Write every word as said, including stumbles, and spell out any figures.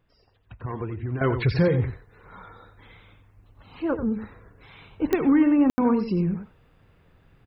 I can't believe you know what you're saying. Hilton, if it really annoys you,